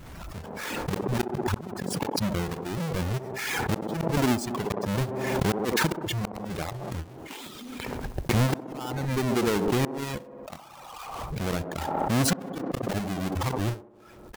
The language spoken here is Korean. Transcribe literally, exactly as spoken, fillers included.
될 수 없습니다. 어떤 분들이 있을 것 같은데 이렇게 찾아보시면 됩니다. 많은 분들에게 뭐랄까 이성적인 공부를 하고